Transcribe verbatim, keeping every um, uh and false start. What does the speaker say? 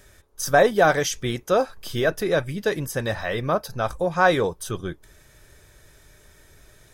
Zwei Jahre später kehrte er wieder in seine Heimat nach Ohio zurück.